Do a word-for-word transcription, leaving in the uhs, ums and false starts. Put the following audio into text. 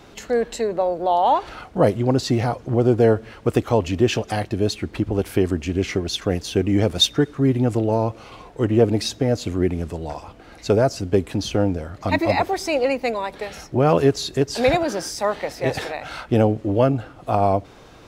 true to the law? Right. You want to see how whether they're what they call judicial activists or people that favor judicial restraint. So do you have a strict reading of the law, or do you have an expansive reading of the law? So that's the big concern there. On, have you ever seen anything like this? Well, it's it's. I mean, it was a circus yesterday. It, you know, one. Uh,